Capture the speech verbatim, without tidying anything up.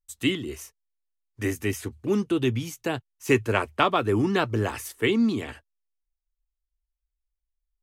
hostiles. Desde su punto de vista, se trataba de una blasfemia.